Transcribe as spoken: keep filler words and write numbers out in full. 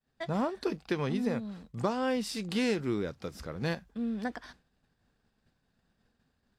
なんといっても以前、うん、バーイシゲールやったんですからね。うん、なんか